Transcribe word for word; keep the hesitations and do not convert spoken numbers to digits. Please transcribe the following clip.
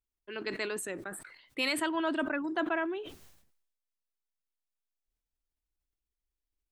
Lo que te lo sepas. ¿Tienes alguna otra pregunta para mí?